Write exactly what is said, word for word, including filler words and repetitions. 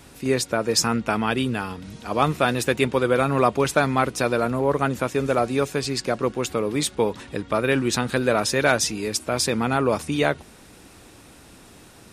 fiesta de Santa Marina. Avanza en este tiempo de verano la puesta en marcha de la nueva organización de la diócesis que ha propuesto el obispo, el padre Luis Ángel de las Heras, y esta semana lo hacía